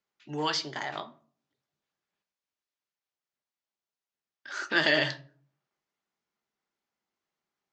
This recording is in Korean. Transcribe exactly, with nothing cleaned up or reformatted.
무엇인가요? 네.